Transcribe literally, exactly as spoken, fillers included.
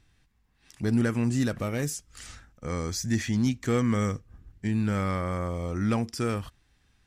Ben, nous l'avons dit, la paresse, euh, se définit comme euh, une euh, lenteur